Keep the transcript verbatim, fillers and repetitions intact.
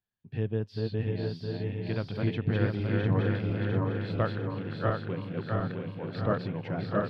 Pivots, pivots, get up to future parity, start, start, start, start, start, start, start,